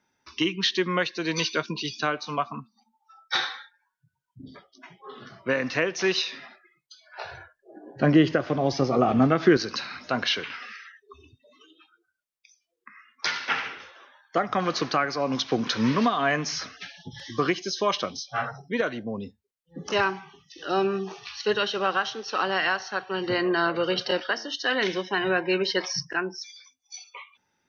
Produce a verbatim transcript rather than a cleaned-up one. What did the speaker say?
gegenstimmen möchte, den nicht öffentlichen Teil zu machen? Wer enthält sich? Dann gehe ich davon aus, dass alle anderen dafür sind. Dankeschön. Dann kommen wir zum Tagesordnungspunkt Nummer eins, Bericht des Vorstands. Wieder die Moni. Ja, ähm, es wird euch überraschen. Zuallererst hat man den äh, Bericht der Pressestelle. Insofern übergebe ich jetzt ganz